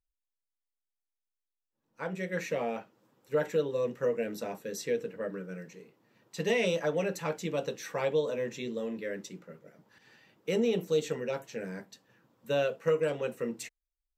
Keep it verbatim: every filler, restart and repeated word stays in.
I'm Jigar Shah, Director of the Loan Programs Office here at the Department of Energy. Today, I want to talk to you about the Tribal Energy Loan Guarantee Program. In the Inflation Reduction Act, the program went from two